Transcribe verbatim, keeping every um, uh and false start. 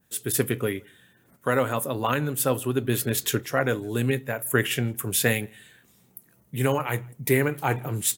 specifically, Pareto Health aligned themselves with a business to try to limit that friction from saying, you know what, I damn it, I, I'm